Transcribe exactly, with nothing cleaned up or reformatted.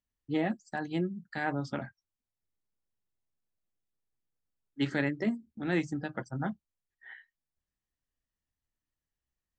Yes, alguien cada dos horas. ¿Diferente? ¿Una distinta persona?